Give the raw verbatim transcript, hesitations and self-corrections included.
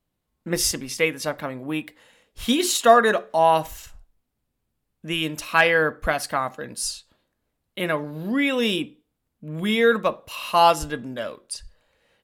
Mississippi State this upcoming week. He started off the entire press conference in a really weird but positive note.